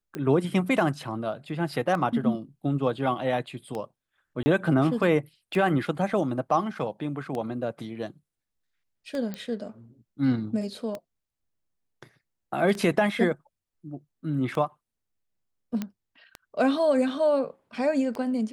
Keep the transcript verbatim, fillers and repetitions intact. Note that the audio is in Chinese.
逻辑性非常强的，就像写代码这种工作就让 A I 去做，我觉得可能会就像你说，它是我们的帮手，并不是我们的敌人。是的，是的，嗯，没错。而且，但是我，嗯，你说，嗯，然后，然后还有一个观点就